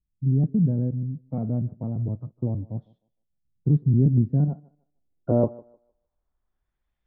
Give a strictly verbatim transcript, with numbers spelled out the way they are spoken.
Dia tuh dalam keadaan kepala botak pelontos, terus dia bisa eh,